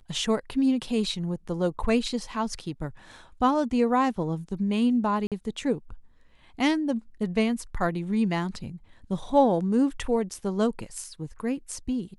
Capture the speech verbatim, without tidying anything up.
A short communication with the loquacious housekeeper followed the arrival of the main body of the troop, and the advanced party remounting, the whole moved towards the Locusts with great speed.